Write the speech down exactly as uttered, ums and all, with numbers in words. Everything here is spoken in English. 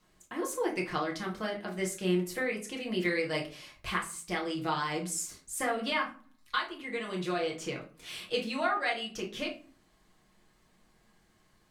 I also like the color template of this game. It's very, it's giving me very like pastel-y vibes. So yeah, I think you're going to enjoy it too. If you are ready to kick